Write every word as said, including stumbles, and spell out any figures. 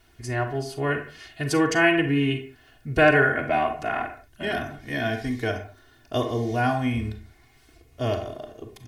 examples for it. And so we're trying to be better about that. Yeah, yeah. I think uh, allowing uh,